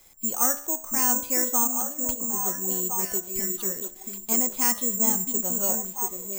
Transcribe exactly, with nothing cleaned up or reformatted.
The artful crab tears off other pieces of weed with its pincers and attaches them to the hook.